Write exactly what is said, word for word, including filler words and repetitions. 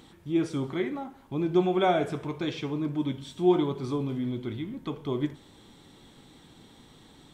ЄС і Україна, вони домовляються про те, що вони будуть створювати зону вільної торгівлі, тобто від